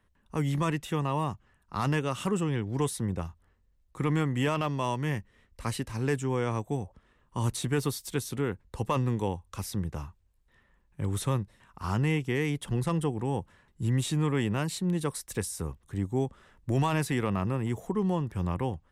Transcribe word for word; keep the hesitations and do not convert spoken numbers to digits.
아, 이 말이 튀어나와 아내가 하루 종일 울었습니다. 그러면 미안한 마음에 다시 달래주어야 하고 아, 집에서 스트레스를 더 받는 것 같습니다. 우선 아내에게 이 정상적으로 임신으로 인한 심리적 스트레스, 그리고 몸 안에서 일어나는 이 호르몬 변화로